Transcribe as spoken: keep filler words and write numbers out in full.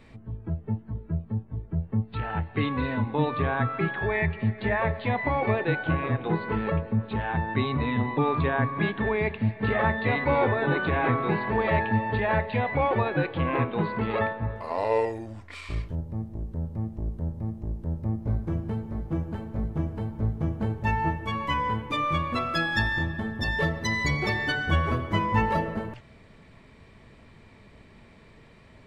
Jack be nimble, Jack be quick, Jack jump over the candlestick. Jack be nimble, Jack be quick, Jack jump over the candlestick. Jack jump over the candlestick. Ouch.